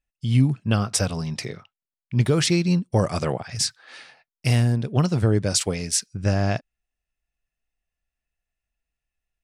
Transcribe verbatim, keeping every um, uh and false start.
you not settling to, negotiating or otherwise. And one of the very best ways that